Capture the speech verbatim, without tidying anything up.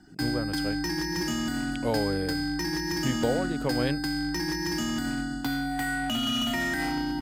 nuværende tre. Og øh, Nye Borgerlige kommer ind.